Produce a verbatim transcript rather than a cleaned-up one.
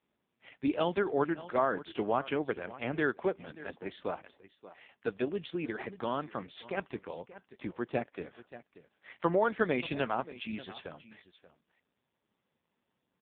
The elder ordered guards to watch over them and their equipment as they slept. The village leader had gone from skeptical to protective. For more information about the Jesus Film,